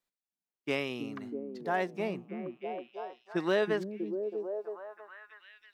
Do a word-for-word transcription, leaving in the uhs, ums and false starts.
Gain. To die is gain. To live is...